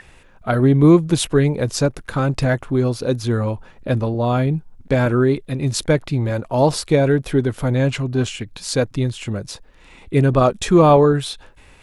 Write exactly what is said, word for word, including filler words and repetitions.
I removed the spring and set the contact wheels at zero, and the line, battery, and inspecting men all scattered through the financial district to set the instruments. In about two hours,